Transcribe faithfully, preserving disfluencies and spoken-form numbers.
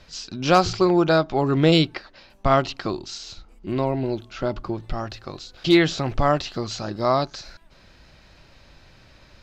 just load up or make particles, normal trapcode particles. Here's some particles I got.